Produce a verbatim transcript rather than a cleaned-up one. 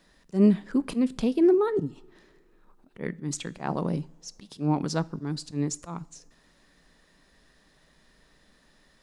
Then who can have taken the money? Muttered Mister Galloway, speaking what was uppermost in his thoughts.